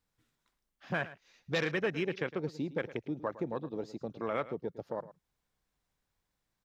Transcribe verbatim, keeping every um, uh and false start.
Eh, verrebbe da dire certo che sì, perché tu in qualche modo dovresti controllare la tua piattaforma.